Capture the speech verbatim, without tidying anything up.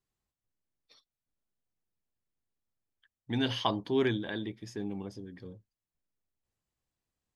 مين الحنطور اللي قال لك في سن مناسب للجواز؟